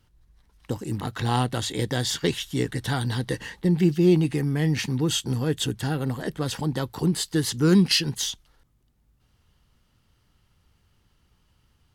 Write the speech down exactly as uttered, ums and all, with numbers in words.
Doch ihm war klar, dass er das Richtige getan hatte, denn wie wenige Menschen wussten heutzutage noch etwas von der Kunst des Wünschens.